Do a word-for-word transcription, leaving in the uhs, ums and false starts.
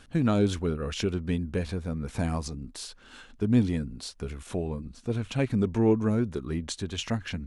Who knows whether I should have been better than the thousands, the millions that have fallen, that have taken the broad road that leads to destruction?